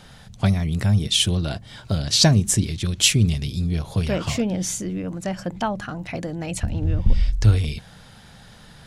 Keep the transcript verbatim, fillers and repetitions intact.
黄雅云刚刚也说了，呃，上一次也就去年的音乐会，对，去年四月我们在横道堂开的那一场音乐会，对。